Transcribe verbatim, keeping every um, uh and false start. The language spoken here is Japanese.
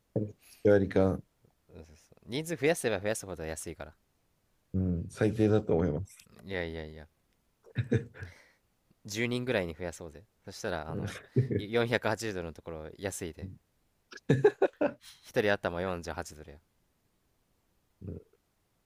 割か、そうそうそう、人数増やせば増やすほど安いから。うん、最低だと思います。いやいやいや、じゅうにんぐらいに増やそうぜ。そしたら、あの、よんひゃくはちじゅうドルのところ安いで。ひとり頭よんじゅうはちドルや。